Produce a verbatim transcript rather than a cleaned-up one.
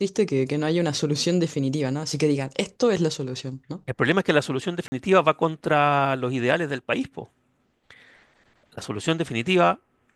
Viste que, que no haya una solución definitiva, ¿no? Así que digan, esto es la solución, ¿no? El problema es que la solución definitiva va contra los ideales del país, po. La solución definitiva